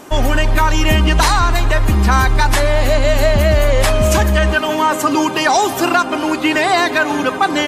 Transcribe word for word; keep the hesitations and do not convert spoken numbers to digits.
ਹੁਣ ਕਾਲੀ ਰੇਂਜ ਦਾ ਰਹਿੰਦੇ ਪਿੱਛਾ ਕਰਦੇ ਸੱਚੇ ਦਿਲੋਂ ਆ ਸਲੂਟ ਉਸ ਰੱਬ ਨੂੰ ਜਿਨੇ ਗਰੂਰ ਪੰਨੇ